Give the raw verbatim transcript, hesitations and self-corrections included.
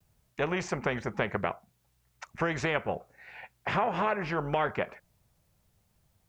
At least some things to think about. For example, how hot is your market?